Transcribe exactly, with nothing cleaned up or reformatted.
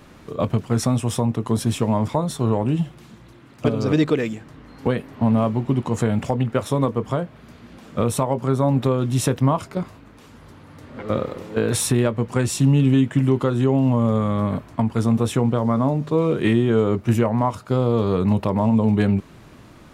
à peu près cent soixante concessions en France aujourd'hui. Ouais, donc euh, vous avez des collègues? Oui, on a beaucoup de enfin, trois mille personnes à peu près. Euh, ça représente dix-sept marques. Euh, c'est à peu près six mille véhicules d'occasion euh, en présentation permanente et euh, plusieurs marques, euh, notamment donc B M W.